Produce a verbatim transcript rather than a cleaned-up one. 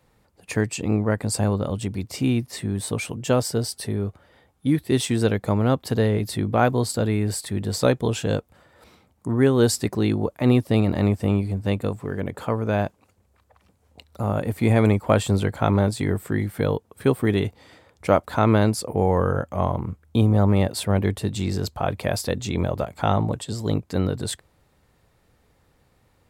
the church in reconciling with the L G B T, to social justice, to youth issues that are coming up today, to Bible studies, to discipleship. Realistically, anything and anything you can think of, we're going to cover that. Uh, if you have any questions or comments, you're free feel feel free to drop comments or um, email me at surrender to jesus podcast at gmail dot com, which is linked in the description.